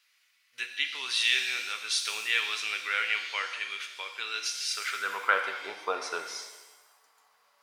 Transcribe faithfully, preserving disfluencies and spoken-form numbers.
The People's Union of Estonia was an agrarian party with populist, social democratic influences.